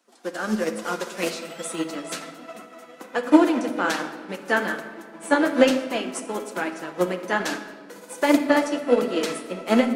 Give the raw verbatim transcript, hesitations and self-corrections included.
with under its arbitration procedures. According to File, McDonough, son of late famed sportswriter Will McDonough, spent thirty-four years in N F L